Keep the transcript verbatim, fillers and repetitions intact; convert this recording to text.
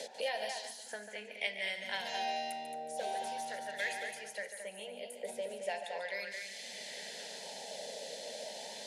Yeah, that's just something. And then, um, so once you start the verse, once you start singing, it's the same exact order.